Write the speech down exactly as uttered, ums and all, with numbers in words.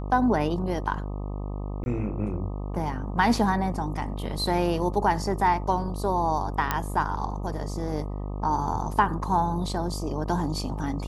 氛围音乐吧。嗯嗯，对啊，蛮喜欢那种感觉，所以我不管是在工作、打扫，或者是呃放空休息，我都很喜欢听